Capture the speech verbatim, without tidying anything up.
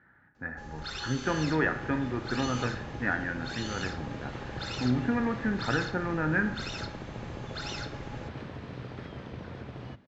네, 뭐 장점도 약점도 드러났던 시즌이 아니었나 생각을 해봅니다. 우승을 놓친 바르셀로나는